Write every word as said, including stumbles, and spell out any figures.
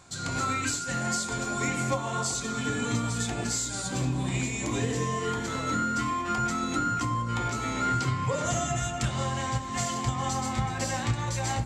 That's when we fall so lose to the sun we will. What I've done, I've done hard, and I got